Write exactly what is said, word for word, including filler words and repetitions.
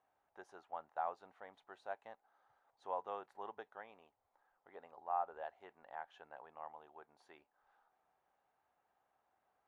This is one thousand frames per second. So although it's a little bit grainy, we're getting a lot of that hidden action that we normally wouldn't see.